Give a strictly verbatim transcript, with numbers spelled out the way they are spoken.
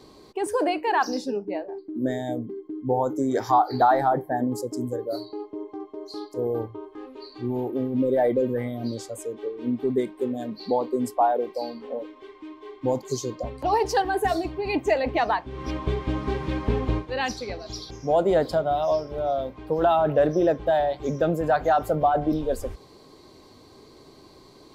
किसको देखकर आपने शुरू किया था? मैं बहुत ही डाई हार्ड फैन हूँ सचिन सर का, तो वो, वो मेरे आइडल रहे हैं हमेशा से, तो उनको देख के मैं बहुत इंस्पायर होता हूँ और बहुत खुश होता हूँ। रोहित शर्मा से आपने क्रिकेट से अलग क्या बात, विराट से क्या बात? बहुत ही अच्छा था और थोड़ा डर भी लगता है, एकदम से जाके आप सब बात भी नहीं कर सकते।